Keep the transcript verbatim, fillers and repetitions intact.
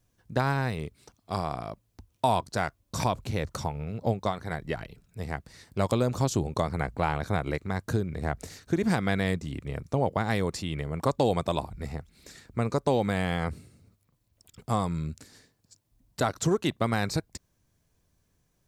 ได้ออกจากขอบเขตขององค์กรขนาดใหญ่นะครับเราก็เริ่มเข้าสู่องค์กรขนาดกลางและขนาดเล็กมากขึ้นนะครับคือที่ผ่านมาในอดีตเนี่ยต้องบอกว่า IoT เนี่ยมันก็โตมาตลอดนะครับมันก็โตมาจากธุรกิจประมาณสัก